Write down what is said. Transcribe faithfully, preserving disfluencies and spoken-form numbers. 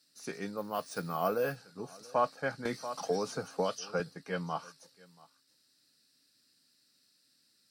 die internationale Luftfahrttechnik große Fortschritte gemacht.